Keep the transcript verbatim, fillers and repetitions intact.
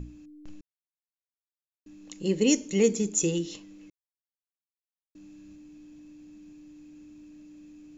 Иврит для детей.